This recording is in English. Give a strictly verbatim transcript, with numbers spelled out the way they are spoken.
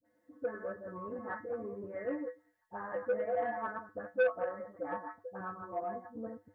Thanks for listening. Happy New Year. Uh, today I have a special artist guest, um, Lauren Smith.